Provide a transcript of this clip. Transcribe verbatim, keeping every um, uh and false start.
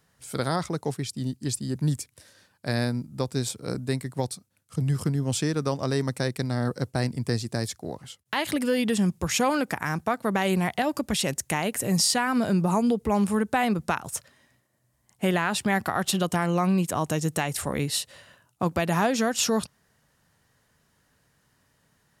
verdraaglijk of is die, is die het niet? En dat is uh, denk ik wat genu- genuanceerder dan alleen maar kijken naar uh, pijnintensiteitsscores. Eigenlijk wil je dus een persoonlijke aanpak waarbij je naar elke patiënt kijkt en samen een behandelplan voor de pijn bepaalt. Helaas merken artsen dat daar lang niet altijd de tijd voor is. Ook bij de huisarts zorgt